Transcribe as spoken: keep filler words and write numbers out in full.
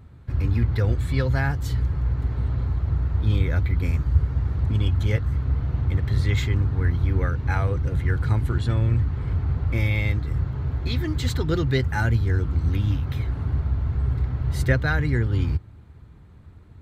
and you don't feel that, you need to up your game. You need to get in a position where you are out of your comfort zone and even just a little bit out of your league. Step out of your league.